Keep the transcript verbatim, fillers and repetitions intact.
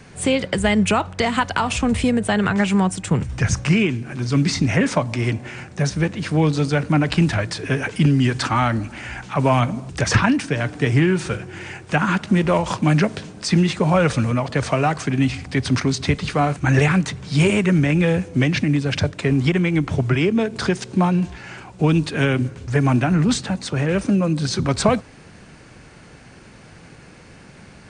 Zählt sein Job, der hat auch schon viel mit seinem Engagement zu tun. Das Gehen, also so ein bisschen Helfergehen, das werde ich wohl so seit meiner Kindheit äh, in mir tragen. Aber das Handwerk der Hilfe, da hat mir doch mein Job ziemlich geholfen. Und auch der Verlag, für den ich der zum Schluss tätig war. Man lernt jede Menge Menschen in dieser Stadt kennen, jede Menge Probleme trifft man. Und äh, wenn man dann Lust hat zu helfen und es überzeugt,